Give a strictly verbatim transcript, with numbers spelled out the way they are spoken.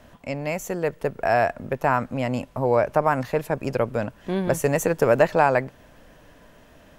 الناس اللي بتبقى بتاع يعني هو طبعا الخلفه بايد ربنا، بس الناس اللي بتبقى داخله على